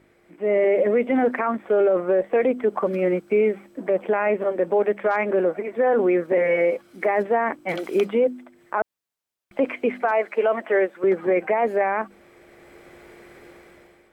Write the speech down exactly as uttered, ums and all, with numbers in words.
The Regional Council of uh, thirty-two communities that lies on the border triangle of Israel with uh, Gaza and Egypt. Out sixty-five kilometers with uh, Gaza,